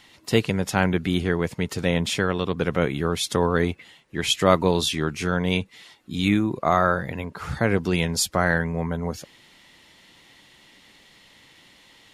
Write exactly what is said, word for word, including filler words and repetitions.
taking the time to be here with me today and share a little bit about your story, your struggles, your journey. You are an incredibly inspiring woman with